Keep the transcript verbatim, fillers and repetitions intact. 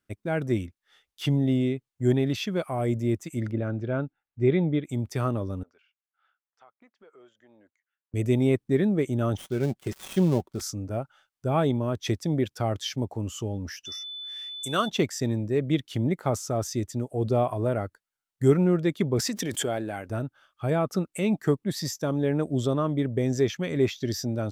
Ekler değil, kimliği, yönelişi ve aidiyeti ilgilendiren derin bir imtihan alanıdır. Taklit ve özgünlük, medeniyetlerin ve inançların kesişim noktasında daima çetin bir tartışma konusu olmuştur. İnanç ekseninde bir kimlik hassasiyetini odağa alarak, görünürdeki basit ritüellerden hayatın en köklü sistemlerine uzanan bir benzeşme eleştirisinden